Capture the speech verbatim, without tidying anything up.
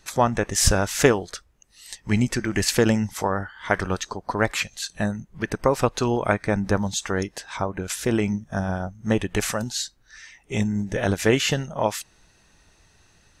one that is uh, filled. We need to do this filling for hydrological corrections, and with the profile tool I can demonstrate how the filling uh, made a difference in the elevation of